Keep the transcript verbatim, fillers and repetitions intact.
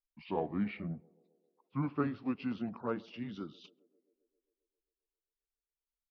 salvation through faith which is in Christ Jesus.